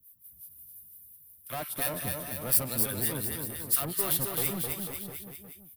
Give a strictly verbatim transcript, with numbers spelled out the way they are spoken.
சந்தோஷத்தை